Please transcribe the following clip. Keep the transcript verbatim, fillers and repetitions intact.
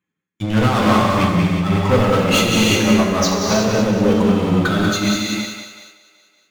Ignorava, quindi, ancora la vicenda che aveva scoperta da due con Luca,